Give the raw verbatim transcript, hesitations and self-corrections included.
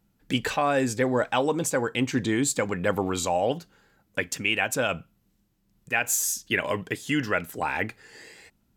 because there were elements that were introduced that were never resolved. Like, to me, that's a, that's, you know, a, a huge red flag.